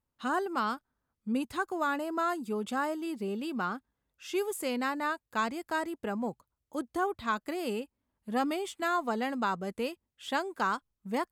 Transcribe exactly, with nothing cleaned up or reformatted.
હાલમાં મિથગવાણેમાં યોજાયેલી રેલીમાં શિવસેનાના કાર્યકારી પ્રમુખ ઉદ્ધવ ઠાકરેએ રમેશના વલણ બાબતે શંકા વ્યક્ત